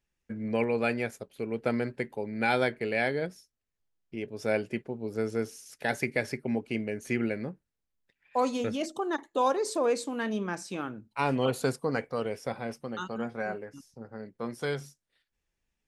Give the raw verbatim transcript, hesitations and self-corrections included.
no lo dañas absolutamente con nada que le hagas. Y pues el tipo pues es, es casi, casi como que invencible, ¿no? Oye, ¿y Pues, es con actores o es una animación? ah, no, es, es con actores, ajá, es con Ah, actores reales. Ajá, entonces,